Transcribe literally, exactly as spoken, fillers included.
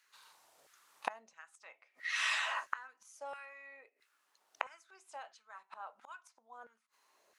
Fantastic. Um, so as we start to wrap up, what's one